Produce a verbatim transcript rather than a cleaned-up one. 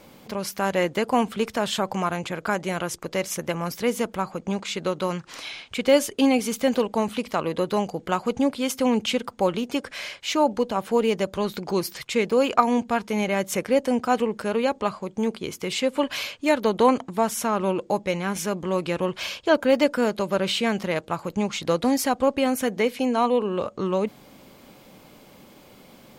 Într-o stare de conflict, așa cum ar încerca din răsputeri să demonstreze Plahotniuc și Dodon. Citez, inexistentul conflict al lui Dodon cu Plahotniuc este un circ politic și o butaforie de prost gust. Cei doi au un parteneriat secret în cadrul căruia Plahotniuc este șeful, iar Dodon vasalul, openează bloggerul. El crede că tovărășia între Plahotniuc și Dodon se apropie însă de finalul logic.